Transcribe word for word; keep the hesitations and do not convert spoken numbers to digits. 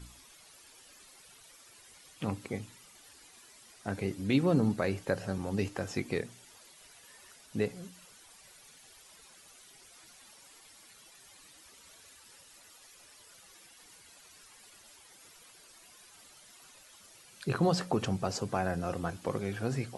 Ok. Ok. Vivo en un país tercermundista, así que... De... ¿Y cómo se escucha un paso paranormal? Porque yo si escucho